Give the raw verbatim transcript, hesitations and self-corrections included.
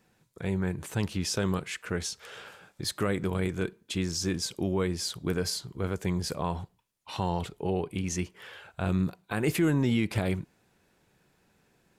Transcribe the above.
Amen. Thank you so much, Chris. It's great the way that Jesus is always with us, whether things are hard or easy. Um, and if you're in the U K,